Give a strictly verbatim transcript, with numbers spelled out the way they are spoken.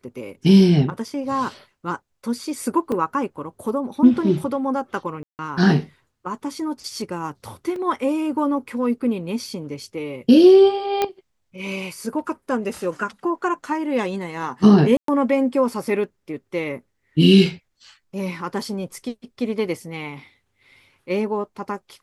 ってて、ええ、私がわ年すごく若い頃、子供、う本当に子ん、供だった頃には、はい。私の父がとても英語の教育に熱心でして、ええ、えー、すごかったんですよ。学校から帰るや否や、はい。英語の勉強をさせるって言って、ええ、えー私につきっきりでですね、英語を叩き